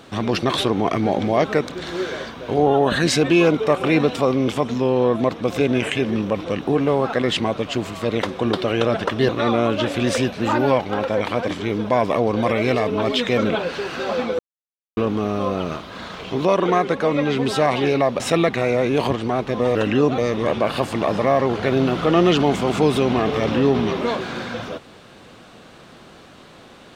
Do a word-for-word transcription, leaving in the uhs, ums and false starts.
نحبوش نخسروا مؤكد، وحسابيا تقريبا نفضلوا المرتبه الثانيه خير من المرتبه الاولى. وكلاش معناتها تشوف الفريق كله تغييرات كبيره. انا جي فيليسيت الجوار معناتها خاطر في بعض اول مره يلعب ماتش كامل نظر معناتها كون النجم الساحلي يلعب سلكها يخرج معناتها اليوم باخف الاضرار، وكان كنا نجموا نفوزوا معناتها اليوم.